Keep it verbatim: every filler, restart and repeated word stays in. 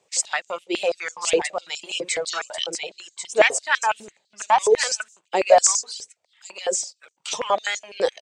this type of behavior right when they need to do it. So that's kind of the most, I guess, I guess, common